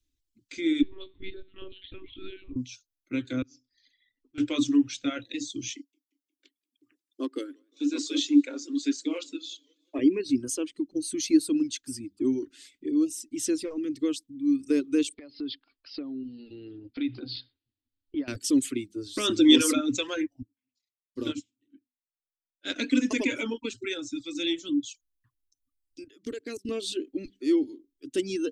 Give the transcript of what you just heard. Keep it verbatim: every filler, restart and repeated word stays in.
que uma comida que nós gostamos de fazer juntos, por acaso. Mas podes não gostar, é sushi. Ok. Fazer okay. sushi em casa, não sei se gostas. Ah, imagina, sabes que eu com sushi eu sou muito esquisito. Eu, eu essencialmente gosto do, de, das peças que, que são fritas. Yeah, que são fritas. Pronto, sim, a minha namorada assim. Também. Pronto. Acredita ah, que é uma boa experiência de fazerem juntos. Por acaso nós, eu tenho